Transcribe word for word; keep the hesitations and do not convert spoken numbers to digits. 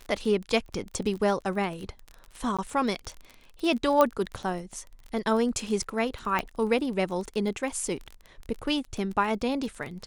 that he objected to be well arrayed. Far from it. He adored good clothes, and owing to his great height already revelled in a dress suit, bequeathed him by a dandy friend.